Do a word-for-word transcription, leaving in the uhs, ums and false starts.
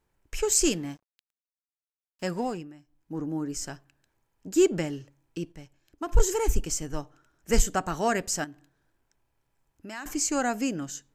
«Ποιος είναι?» «Εγώ είμαι», μουρμούρισα. «Γκίμπελ», είπε. «Μα πώς βρέθηκες εδώ? Δεν σου τα απαγόρεψαν?» «Με άφησε ο Ραβίνος»,